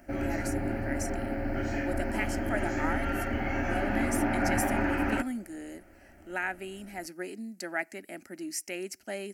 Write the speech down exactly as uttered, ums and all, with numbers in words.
Patterson University. With a passion for the arts, wellness, and just simply feeling good, Lavigne has written, directed, and produced stage plays